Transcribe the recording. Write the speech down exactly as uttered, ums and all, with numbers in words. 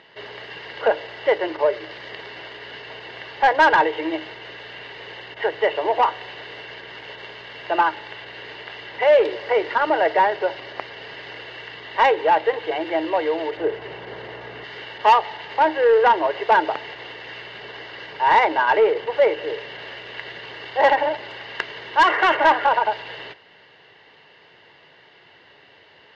呵，这真可以。哎，那哪里行呢？这这什么话？什么？嘿，配他们来干涉？哎呀，真捡一点莫有误事。好，还是让我去办吧。哎，哪里不费事。啊哈哈哈哈！